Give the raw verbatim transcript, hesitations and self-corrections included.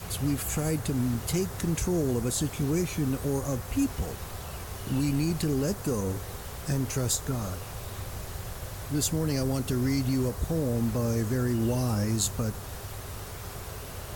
we've tried to take control of a situation or of people, we need to let go and trust God. This morning I want to read you a poem by a very wise but